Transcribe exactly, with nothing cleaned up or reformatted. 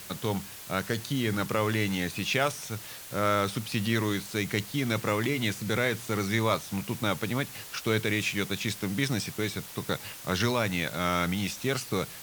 о том, какие направления сейчас э, субсидируются и какие направления собираются развиваться. Но тут надо понимать, что это речь идет о чистом бизнесе, то есть это только желание э, министерства